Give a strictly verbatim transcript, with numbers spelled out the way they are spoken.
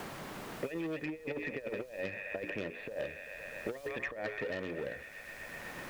When you would be able to get away, I can't say. We're off the track to anywhere.